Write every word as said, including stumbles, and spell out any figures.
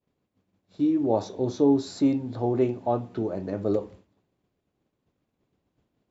He was also seen holding onto an envelope